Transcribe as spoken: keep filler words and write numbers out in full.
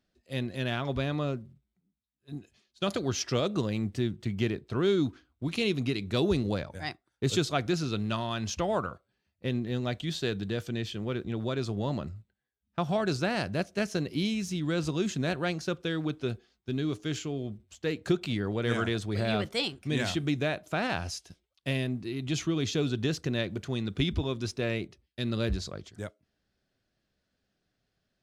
and, and Alabama, and it's not that we're struggling to, to get it through. We can't even get it going well. Right. It's but, just like, this is a non-starter. And, and like you said, the definition, what, you know, what is a woman? How hard is that? That's, that's an easy resolution. That ranks up there with the, the new official state cookie or whatever yeah. it is we have. You would think. I mean, yeah. it should be that fast. And it just really shows a disconnect between the people of the state and the legislature. Yep.